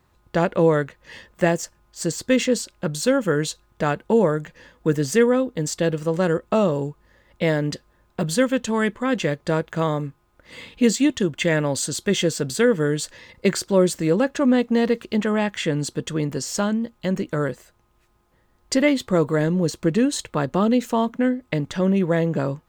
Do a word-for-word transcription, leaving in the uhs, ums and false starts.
dot org. That's suspicious observers dot org with a zero instead of the letter O, and observatory project dot com. His YouTube channel, Suspicious Observers, explores the electromagnetic interactions between the Sun and the Earth. Today's program was produced by Bonnie Faulkner and Tony Rango.